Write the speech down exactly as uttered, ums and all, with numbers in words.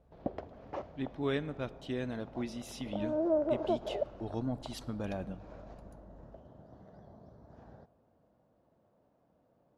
Les poèmes appartiennent à la poésie civile, épique, au romantisme ballade.